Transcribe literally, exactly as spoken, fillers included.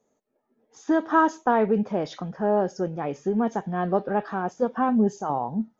เสื้อผ้าสไตล์วินเทจของเธอส่วนใหญ่ซื้อมาจากงานลดราคาเสื้อผ้ามือสอง